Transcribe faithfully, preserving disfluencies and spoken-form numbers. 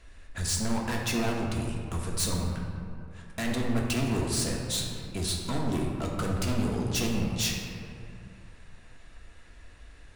has no actuality of its own, and in material sense is only a continual change.